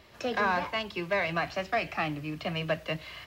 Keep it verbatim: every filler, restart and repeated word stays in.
Take uh, Thank you very much. That's very kind of you, Timmy, but uh,